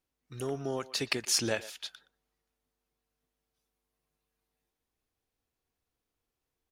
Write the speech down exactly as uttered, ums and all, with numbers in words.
No more tickets left.